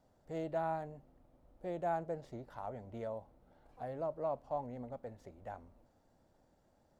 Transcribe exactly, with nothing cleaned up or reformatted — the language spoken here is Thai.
เพดานเพดานเป็นสีขาวอย่างเดียวไอ้รอบๆห้องนี้มันก็เป็นสีดำ